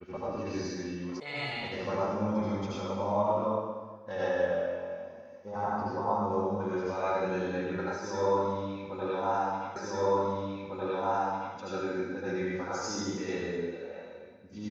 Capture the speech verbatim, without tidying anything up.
il fatto che si è guardato molto in un certo modo eh, e anche quando uno deve fare delle vibrazioni con le mani, vibrazioni con le mani, cioè devi far sì che